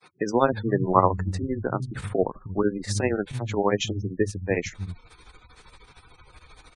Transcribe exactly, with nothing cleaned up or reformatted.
His life meanwhile continued as before, with the same infatuations and dissipation.